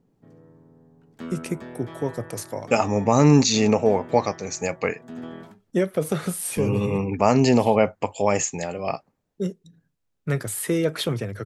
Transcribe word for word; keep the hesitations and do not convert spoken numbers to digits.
え、結構怖かったっすか？いや、もうバンジーの方が怖かったですね、やっぱり。やっぱそうっすうよね。ーん、バンジーの方がやっぱ怖いっすね、あれは。え、なんか誓約書みたいなの